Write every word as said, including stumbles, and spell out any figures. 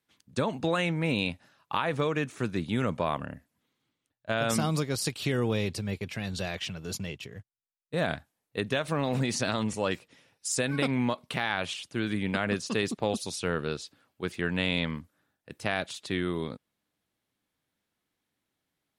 Don't blame me. I voted for the Unabomber. Um, it sounds like a secure way to make a transaction of this nature. Yeah, it definitely sounds like sending cash through the United States Postal Service with your name attached to